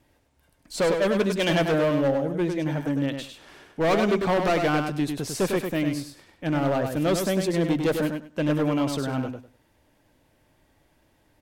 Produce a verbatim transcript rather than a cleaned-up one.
So everybody's going to have their own role. Everybody's going to have their niche. We're all going to be called by God to do specific things in our life, and those things are going to be different than everyone else around us.